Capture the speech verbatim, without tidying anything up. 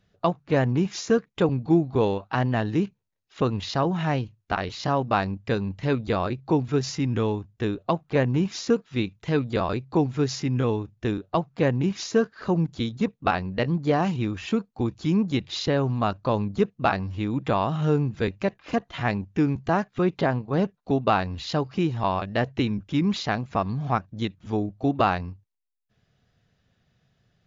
Organic Search trong Google Analytics. Phần sáu mươi hai. Tại sao bạn cần theo dõi Conversino từ Organic Search? Việc theo dõi Conversino từ Organic Search không chỉ giúp bạn đánh giá hiệu suất của chiến dịch ét e o mà còn giúp bạn hiểu rõ hơn về cách khách hàng tương tác với trang web của bạn sau khi họ đã tìm kiếm sản phẩm hoặc dịch vụ của bạn.